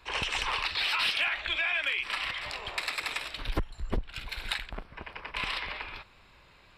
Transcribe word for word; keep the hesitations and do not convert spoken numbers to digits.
Contact with enemy!